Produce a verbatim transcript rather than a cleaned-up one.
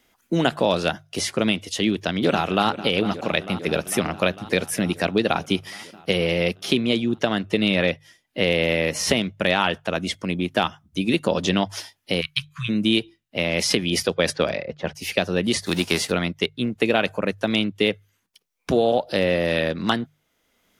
Una cosa che sicuramente ci aiuta a migliorarla è una corretta integrazione, una corretta integrazione di carboidrati eh, che mi aiuta a mantenere eh, sempre alta la disponibilità di glicogeno eh, e quindi eh, si è visto, questo è certificato dagli studi, che sicuramente integrare correttamente può eh, man-